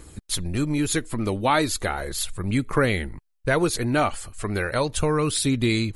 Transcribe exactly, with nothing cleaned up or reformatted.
Some new music from the Wise Guys from Ukraine. That was Enough from their El Toro C D,